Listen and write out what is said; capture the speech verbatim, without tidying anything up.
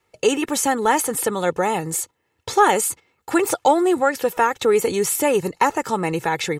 eighty percent less than similar brands. Plus, Quince only works with factories that use safe and ethical manufacturing